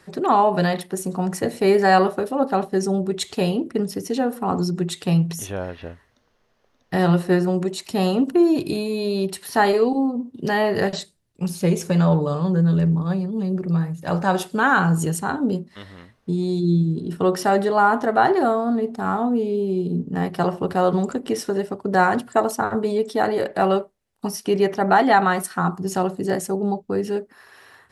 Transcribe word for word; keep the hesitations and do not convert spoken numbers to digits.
muito nova, né? Tipo assim, como que você fez? Aí ela foi e falou que ela fez um bootcamp, não sei se você já ouviu falar dos bootcamps. Já, já. Ela fez um bootcamp e, tipo, saiu, né? Acho, não sei se foi na Holanda, na Alemanha, não lembro mais. Ela tava, tipo, na Ásia, sabe? Uhum. E, e falou que saiu de lá trabalhando e tal. E, né, que ela falou que ela nunca quis fazer faculdade porque ela sabia que ela, ia- ela conseguiria trabalhar mais rápido se ela fizesse alguma coisa